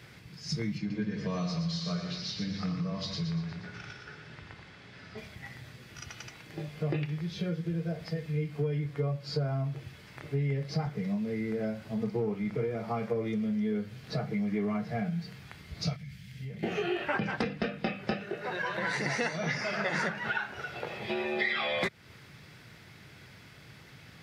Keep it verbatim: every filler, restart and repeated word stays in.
Three humidifiers on stage, the string can't last too long. Colin, could you show us a bit of that technique where you've got um, the uh, tapping on the uh, on the board? You've got it at high volume and you're tapping with your right hand. Tapping. Yeah.